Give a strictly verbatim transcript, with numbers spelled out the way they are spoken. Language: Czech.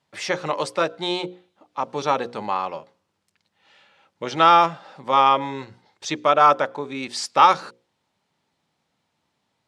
všechno ostatní a pořád je to málo. Možná vám připadá takový vztah